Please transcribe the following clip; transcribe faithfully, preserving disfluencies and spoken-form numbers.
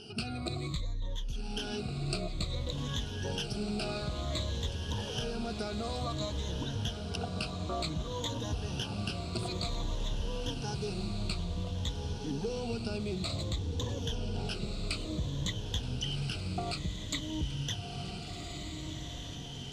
You know what I mean?